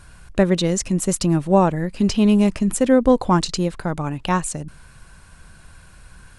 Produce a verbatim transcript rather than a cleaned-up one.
Beverages consisting of water containing a considerable quantity of carbonic acid.